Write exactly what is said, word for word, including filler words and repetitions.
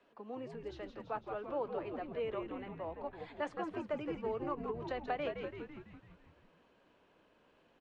Comuni sui duecentoquattro al voto, e davvero non è poco, la sconfitta di Livorno brucia e parecchio.